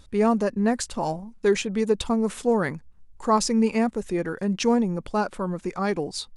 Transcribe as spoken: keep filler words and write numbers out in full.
Beyond that next hall, there should be the tongue of flooring, crossing the amphitheater and joining the platform of the idols.